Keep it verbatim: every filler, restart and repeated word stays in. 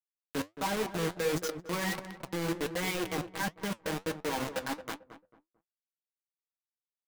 Five members worked during the day and practiced on the floor.